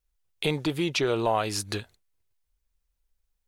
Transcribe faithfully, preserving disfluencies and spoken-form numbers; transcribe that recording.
individualized